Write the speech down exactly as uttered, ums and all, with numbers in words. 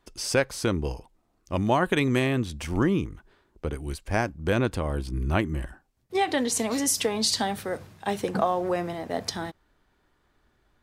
sex symbol, a marketing man's dream, but it was Pat Benatar's nightmare. You have to understand, it was a strange time for, I think, all women at that time.